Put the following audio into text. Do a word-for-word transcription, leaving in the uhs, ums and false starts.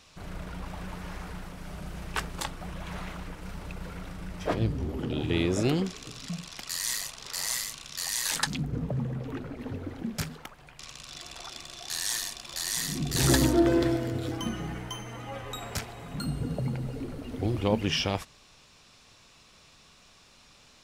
Okay, Buch lesen. Unglaublich scharf.